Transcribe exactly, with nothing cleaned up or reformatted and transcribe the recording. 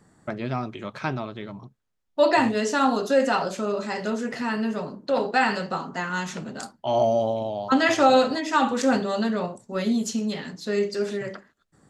软件上，比如说看到了这个吗？我感觉像我最早的时候还都是看那种豆瓣的榜单啊什么的。啊，哦，那时候那上不是很多那种文艺青年，所以就是